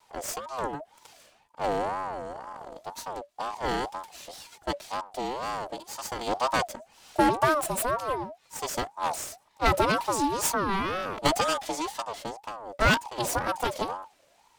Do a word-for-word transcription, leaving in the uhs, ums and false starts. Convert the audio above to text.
c'est bien. Euh, donc ça n'est pas euh, donc juste regarde, euh, oui, ça, ça vient de date. Golden, ça c'est bien. C'est ça, yes. Les télé inclusifs, ils sont... Les télé inclusifs, en effet, ils sont intégrés.